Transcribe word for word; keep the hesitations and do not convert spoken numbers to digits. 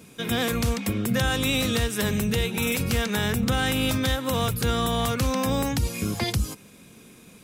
غرمون دلیل زندگی که من بایم با تو آروم